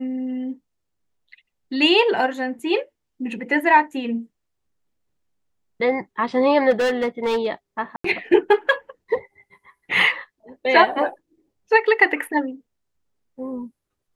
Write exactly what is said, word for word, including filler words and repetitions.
مم. ليه الأرجنتين مش بتزرع تين؟ لأن عشان هي من الدول اللاتينية. شاطرة. شكلك هتكسبي. مم.